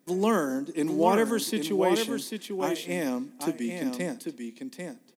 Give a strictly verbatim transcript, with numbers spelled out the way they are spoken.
learned in whatever situation, in whatever situation I am to I be am content. To be content.